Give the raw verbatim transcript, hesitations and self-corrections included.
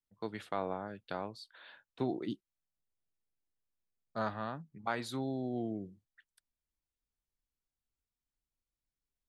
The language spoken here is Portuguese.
Nunca ouvi falar e tal. Tu, e- aham, mas o,